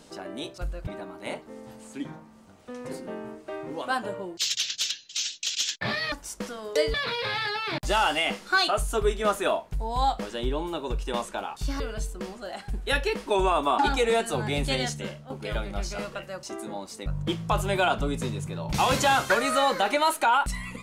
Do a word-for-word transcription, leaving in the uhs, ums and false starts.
じゃあに、ビ玉でスリー、ワンダホー。ちょっとじゃあね、早速いきますよ。おじゃあいろんなこと来てますから。いや質問それ。いや結構まあまあいけるやつを厳選して僕選びましたので質問して。一発目からどぎついんですけど、葵ちゃんドリゾー抱けますか？